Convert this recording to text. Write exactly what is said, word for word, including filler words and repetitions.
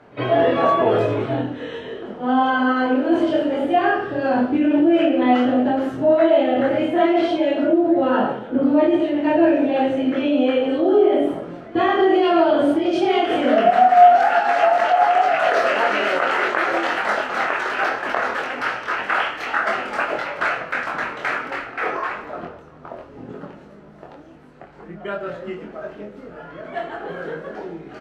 И у нас сейчас в гостях впервые на этом танцполе потрясающая группа, руководителями которой являются Евгения и Луис. Танго Дьявол, встречайте! Ребята, ждите.